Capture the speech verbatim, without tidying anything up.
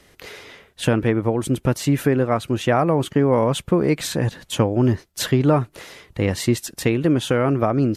Søren Pape Poulsens partifælle Rasmus Jarlov skriver også på X, at tårerne triller. Da jeg sidst talte med Søren, var min